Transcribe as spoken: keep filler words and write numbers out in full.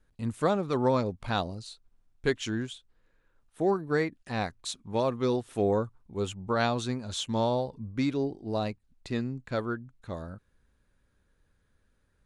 In front of the royal palace, pictures, Four Great Acts Vaudeville four was browsing a small beetle-like tin-covered car.